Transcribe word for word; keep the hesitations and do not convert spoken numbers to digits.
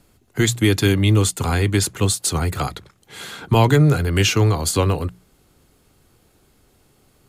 Höchstwerte minus drei bis plus zwei Grad. Morgen eine Mischung aus Sonne und